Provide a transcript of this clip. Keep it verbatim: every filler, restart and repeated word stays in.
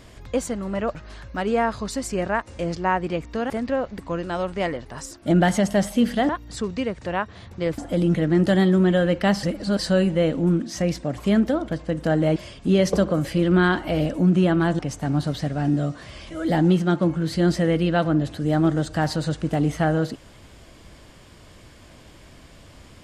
ese número. María José Sierra es la directora del Centro Coordinador de Alertas. En base a estas cifras, subdirectora del... El incremento en el número de casos hoy de un seis por ciento respecto al de ayer, y esto confirma eh, un día más que estamos observando. La misma conclusión se deriva cuando estudiamos los casos hospitalizados.